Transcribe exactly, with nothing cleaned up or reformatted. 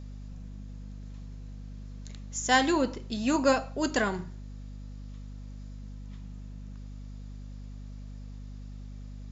салют юго утром